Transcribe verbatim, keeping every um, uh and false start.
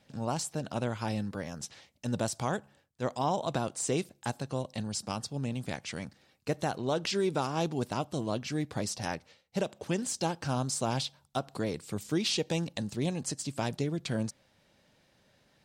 less than other high-end brands. And the best part? They're all about safe, ethical, and responsible manufacturing. Get that luxury vibe without the luxury price tag. Hit up quince.com slash upgrade for free shipping and three sixty-five day returns.